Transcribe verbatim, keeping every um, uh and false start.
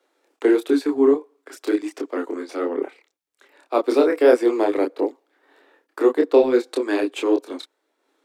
pero estoy seguro que estoy listo para comenzar a volar. A pesar de que haya sido un mal rato, creo que todo esto me ha hecho transformar.